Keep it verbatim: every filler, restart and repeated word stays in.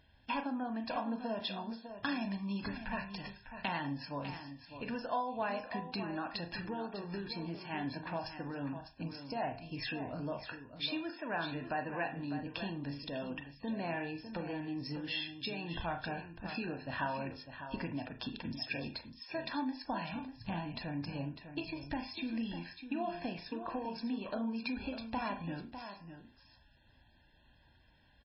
Have a moment on the virginals. I am in need of practice. Anne's voice. It was all Wyatt could do not to throw the lute in his hands across the room. Instead, he threw a look. She was surrounded by the retinue the king bestowed. The Marys, Boleyn and Zouche, Jane Parker, a few of the Howards. He could never keep them straight. Sir Thomas Wyatt, Anne turned to him. It is best you leave. Your face recalls me only to hit bad notes.